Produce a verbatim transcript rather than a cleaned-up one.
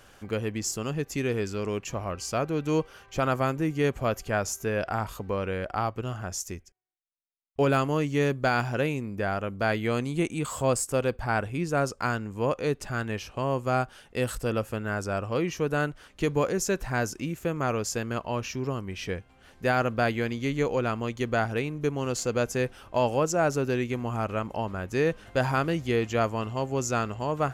گاه بیست و نه تیر هزار و چهارصد و دو شنونده پادکست اخبار ابنا هستید. علمای بحرین در بیانیه ای خواستار پرهیز از انواع تنش‌ها و اختلاف نظرهایی شدند که باعث تضعیف مراسم عاشورا میشه. در بیانیه علمای بحرین به مناسبت آغاز عزاداری محرم آمده به همه جوانها و زنها و